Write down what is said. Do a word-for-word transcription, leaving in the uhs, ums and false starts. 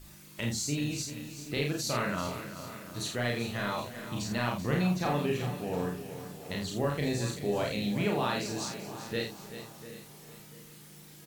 and sees David Sarnoff describing how he's now bringing television forward and is working as his boy, and he realizes that